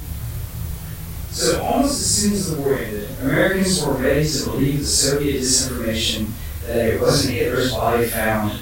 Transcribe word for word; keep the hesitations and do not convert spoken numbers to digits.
So almost as soon as the war ended, Americans were ready to believe the Soviet disinformation that it wasn't Hitler's body found